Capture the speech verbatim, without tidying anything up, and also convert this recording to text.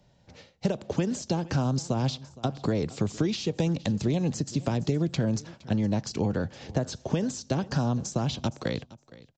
Hit up quince.com slash upgrade for free shipping and three sixty-five day returns on your next order. That's quince.com slash upgrade.